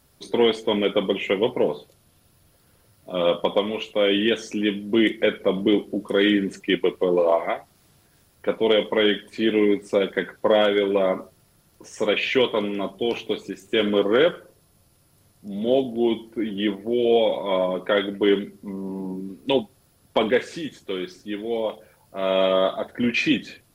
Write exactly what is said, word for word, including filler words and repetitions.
Устройством это большой вопрос. Потому что если бы это был украинский БПЛА, которые проектируются, как правило, с расчетом на то, что системы РЭП могут его как бы ну, погасить, то есть его отключить.